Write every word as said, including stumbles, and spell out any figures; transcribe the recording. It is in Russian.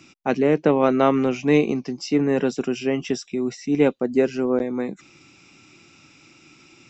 А для этого нам нужны интенсивные разоруженческие усилия, поддерживаемые